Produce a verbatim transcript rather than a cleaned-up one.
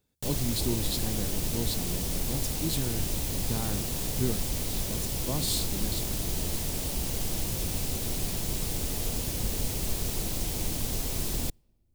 ook die historische schijnwerper doorsamenleving. Wat is er daar gebeurd? Wat was de Messias?